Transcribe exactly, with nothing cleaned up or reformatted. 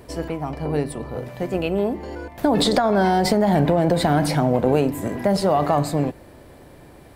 是非常特惠的组合，推荐给你。那我知道呢，现在很多人都想要抢我的位置，但是我要告诉你，